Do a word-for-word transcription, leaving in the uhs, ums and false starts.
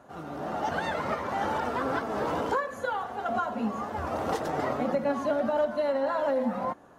Esta canción es para ustedes, dale.